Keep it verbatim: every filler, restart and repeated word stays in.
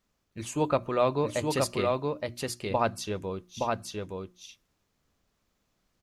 Il suo capoluogo è České Budějovice.